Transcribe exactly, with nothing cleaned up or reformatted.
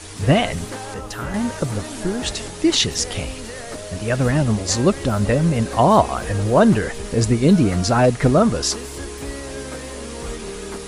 Then the time of the first fishes came, and the other animals looked on them in awe and wonder as the Indians eyed Columbus.